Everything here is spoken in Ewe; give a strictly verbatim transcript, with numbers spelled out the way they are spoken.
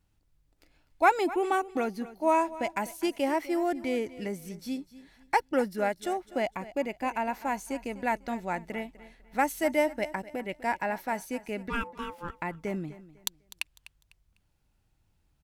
Kwame Nkrumah kplɔ dukɔa ƒe asieke hafi woɖe le zi dzi. Ekplɔ dua tso ƒe akpe ɖeka alafa asieke blaatɔ̃ vɔ adre va se ɖe ƒe akpe ɖeka alafa asieke blaade me.